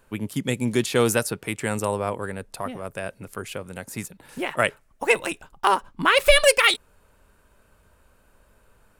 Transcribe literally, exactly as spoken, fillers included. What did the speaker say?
we can keep making good shows. That's what Patreon's all about. We're going to talk yeah. about that in the first show of the next season. Yeah. All right. Okay, wait. Uh, My Family Guy.